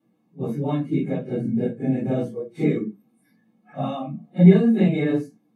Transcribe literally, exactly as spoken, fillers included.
with one teacup doesn't, then it does with two. Um, and the other thing is,